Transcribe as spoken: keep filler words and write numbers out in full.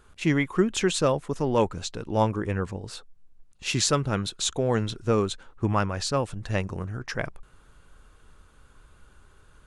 She recruits herself with a locust at longer intervals. She sometimes scorns those whom I myself entangle in her trap.